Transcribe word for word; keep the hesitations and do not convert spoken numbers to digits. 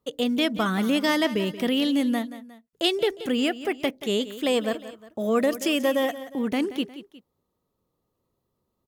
എന്റെ ബാല്യകാല ബേക്കറിയിൽ നിന്ന് എന്റെ പ്രിയപ്പെട്ട കേക്ക് ഫ്ലേവർ ഓർഡർ ചെയ്തത് ഉടൻ കിട്ടി.